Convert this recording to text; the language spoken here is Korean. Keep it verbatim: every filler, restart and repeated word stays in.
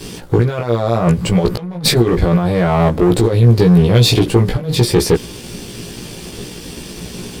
우리나라가 좀 어떤 방식으로 변화해야 모두가 힘든 이 현실이 좀 편해질 수 있을까?